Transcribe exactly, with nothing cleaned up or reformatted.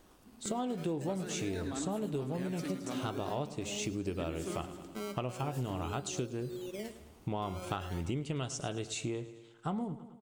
سوال دوم چیه؟ سوال دوم اینه که تبعاتش چی بوده برای فرد. حالا فرد ناراحت شده، ما هم فهمیدیم که مسئله چیه، اما